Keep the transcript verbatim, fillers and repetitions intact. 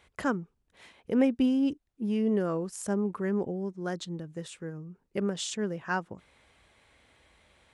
Come, it may be you know some grim old legend of this room. It must surely have one.